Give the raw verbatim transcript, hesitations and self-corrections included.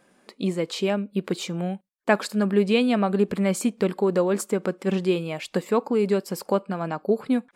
и зачем, и почему. Так что наблюдения могли приносить только удовольствие подтверждения, что Фёкла идет со скотного на кухню,